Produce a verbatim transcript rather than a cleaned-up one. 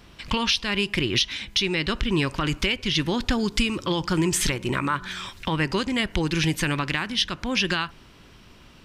Kloštar i križ, čime je doprinio kvaliteti života u tim lokalnim sredinama. Ove godine podružnica Nova Gradiška Požega